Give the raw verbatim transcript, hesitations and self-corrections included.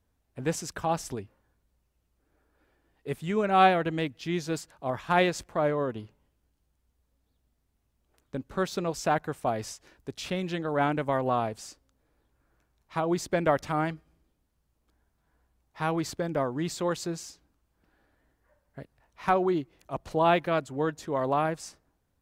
And this is costly. If you and I are to make Jesus our highest priority, then personal sacrifice, the changing around of our lives, how we spend our time, how we spend our resources, right? How we apply God's word to our lives,